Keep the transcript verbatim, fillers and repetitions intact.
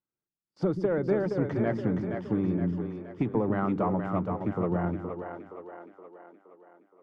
So, Sarah, there are some connections between people around Donald Trump and people around